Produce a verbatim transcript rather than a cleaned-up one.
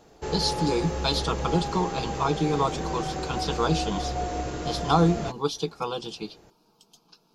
This view, based on political and ideological considerations, has no linguistic validity.